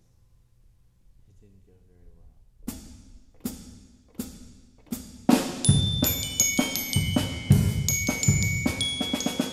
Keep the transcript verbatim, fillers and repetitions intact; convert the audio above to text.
It didn't go very well.